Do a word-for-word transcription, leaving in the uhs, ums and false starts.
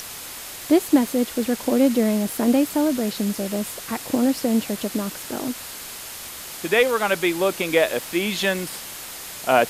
This message was recorded during a Sunday celebration service at Cornerstone Church of Knoxville. Today we're going to be looking at Ephesians uh,